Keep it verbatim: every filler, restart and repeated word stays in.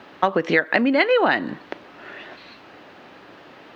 with your, I mean, anyone.